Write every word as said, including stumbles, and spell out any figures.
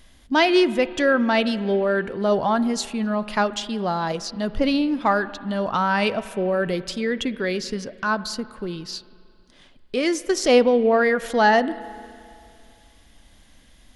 Mighty Victor, mighty Lord, low on his funeral couch he lies. No pitying heart, no eye afford a tear to grace his obsequies. Is the sable warrior fled?